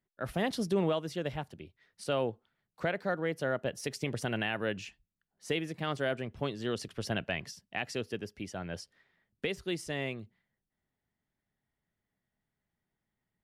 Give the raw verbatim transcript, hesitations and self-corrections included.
Are financials doing well this year? They have to be. So credit card rates are up at sixteen percent on average. Savings accounts are averaging zero point zero six percent at banks. Axios did this piece on this, basically saying